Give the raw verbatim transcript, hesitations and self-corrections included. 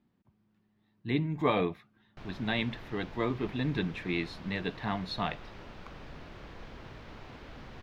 Lynn Grove was named for a grove of linden trees near the town site.